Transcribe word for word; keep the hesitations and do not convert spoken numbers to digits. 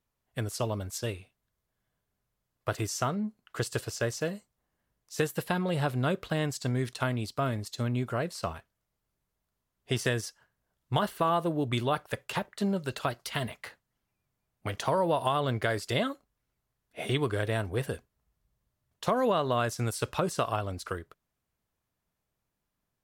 in the Solomon Sea. But his son, Christopher Cece, says the family have no plans to move Tony's bones to a new gravesite. He says, "My father will be like the captain of the Titanic. When Tarawa Island goes down, he will go down with it." Tarawa lies in the Seposa Islands group.